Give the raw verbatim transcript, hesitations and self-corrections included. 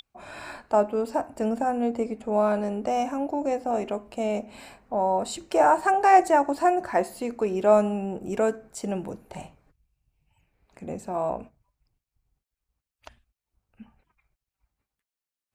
나도 사, 등산을 되게 좋아하는데 한국에서 이렇게 어, 쉽게 아, 산 가야지 하고 산 갈 수 있고 이런 이렇지는 못해. 그래서